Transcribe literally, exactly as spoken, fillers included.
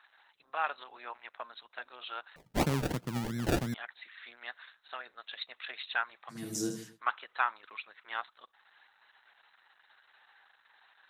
I bardzo ujął mnie pomysł tego, że akcje w filmie są jednocześnie przejściami pomiędzy makietami różnych miast.